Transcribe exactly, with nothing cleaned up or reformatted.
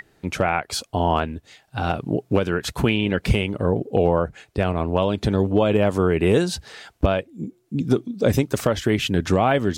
tracks on uh, w- whether it's Queen or King or or down on Wellington or whatever it is. But the, I think the frustration of drivers